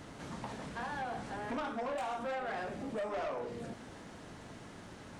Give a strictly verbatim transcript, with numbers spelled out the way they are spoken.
Oh, uh, come on, pull it out. Railroad. Railroad.